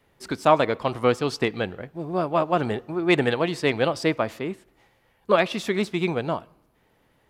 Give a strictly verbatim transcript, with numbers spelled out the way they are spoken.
This could sound like a controversial statement, right? What, what, what a minute. Wait a minute, what are you saying? We're not saved by faith? No, actually, strictly speaking, we're not.